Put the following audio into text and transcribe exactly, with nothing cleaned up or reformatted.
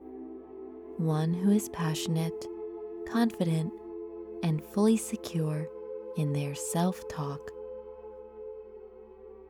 one who is passionate, confident, and fully secure in their self-talk.